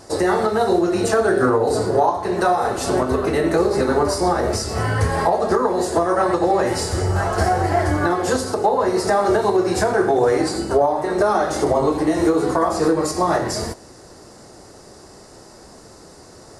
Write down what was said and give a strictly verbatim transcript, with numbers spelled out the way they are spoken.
Down the middle with each other girls, walk and dodge. The one looking in goes, the other one slides. All the girls run around the boys. Now just the boys down the middle with each other boys, walk and dodge. The one looking in goes across, the other one slides.